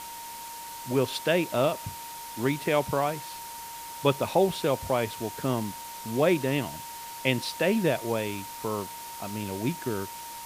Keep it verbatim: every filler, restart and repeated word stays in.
will stay up retail price, but the wholesale price will come way down and stay that way for, I mean, a week or